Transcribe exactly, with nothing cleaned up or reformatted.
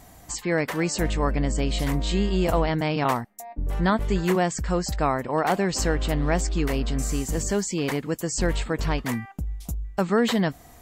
Atmospheric Research Organization GEOMAR. Not the U S Coast Guard or other search and rescue agencies associated with the search for Titan. A version of